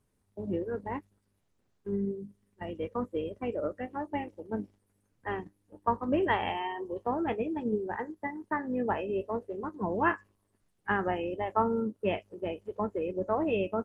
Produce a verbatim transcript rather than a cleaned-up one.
Con hiểu rồi bác. Ừ, vậy để con sẽ thay đổi cái thói quen của mình. À, con không biết là buổi tối mà nếu mà nhìn vào ánh sáng xanh như vậy thì con sẽ mất ngủ á. À vậy là con dạ vậy thì con sẽ buổi tối thì con